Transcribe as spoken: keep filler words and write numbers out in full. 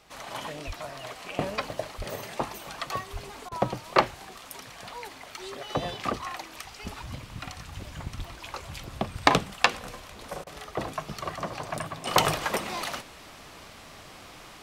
Bring the kayak in. Step in.